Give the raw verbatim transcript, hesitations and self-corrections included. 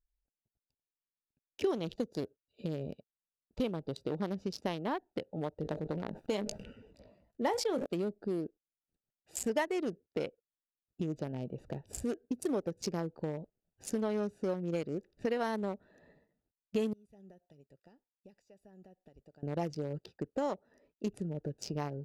今日ね、一つ、えー、テーマとしてお話ししたいなって思ってたことがあって、ラジオってよく素が出るって言うじゃないですか。素、いつもと違うこう素の様子を見れる。それはあの芸人さんだったりとか役者さんだったりとかのラジオを聞くと、いつもと違う